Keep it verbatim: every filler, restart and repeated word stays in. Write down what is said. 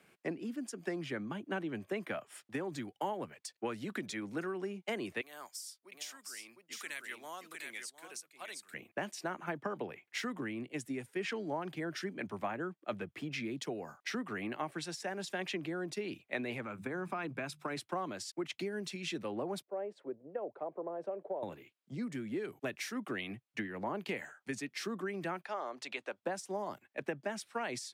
and even some things you might not even think of. They'll do all of it, while you can do literally anything else. With TruGreen, you could have your lawn looking as good as a putting green. That's not hyperbole. TruGreen is the official lawn care treatment provider of the P G A Tour. TruGreen offers a satisfaction guarantee, and they have a verified best price promise, which guarantees you the lowest price with no compromise on quality. You do you. Let TruGreen do your lawn care. Visit True Green dot com to get the best lawn at the best price